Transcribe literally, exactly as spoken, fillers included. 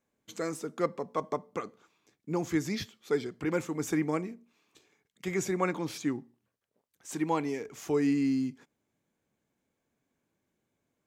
Constança, pronto. Não fez isto, ou seja, primeiro foi uma cerimónia. O que é que a cerimónia consistiu? A cerimónia foi...